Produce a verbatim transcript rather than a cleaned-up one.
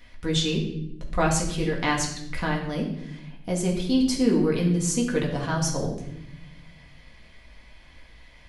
Brigitte, the prosecutor asked kindly, as if he too were in the secret of the household.